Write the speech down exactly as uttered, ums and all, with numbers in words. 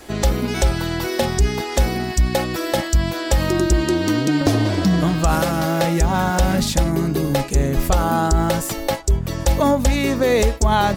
Vai achando que é fácil conviver com a